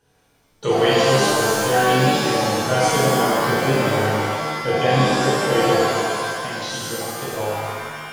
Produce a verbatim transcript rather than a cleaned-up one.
The waitress was carrying an impressive amount of dinner, but then it took way over, and she dropped it all.